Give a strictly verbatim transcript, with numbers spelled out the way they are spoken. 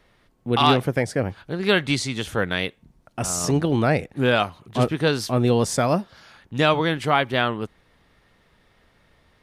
What are you uh, doing for Thanksgiving? I'm going to go to D C just for a night. A um, single night? Yeah. Just on, because... On the old Acela? No, we're going to drive down with...